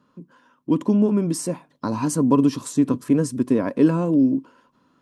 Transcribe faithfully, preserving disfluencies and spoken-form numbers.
وتكون مؤمن بالسحر على حسب برضو شخصيتك. في ناس بتعقلها